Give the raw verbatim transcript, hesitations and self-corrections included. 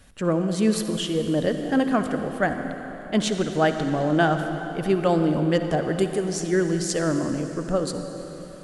Jerome was useful, she admitted, and a comfortable friend, and she would have liked him well enough if he would only omit that ridiculous yearly ceremony of proposal.